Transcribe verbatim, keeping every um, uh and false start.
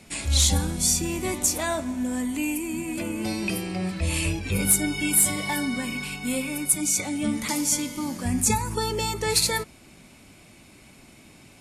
熟悉的角落里，也曾彼此安慰，也曾相拥叹息，不管将会面对什么。